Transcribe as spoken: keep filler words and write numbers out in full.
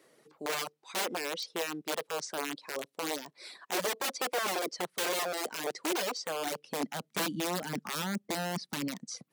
Pool Partners here in beautiful Southern California. I hope you'll take a moment to follow me on Twitter so I can update you on all things finance.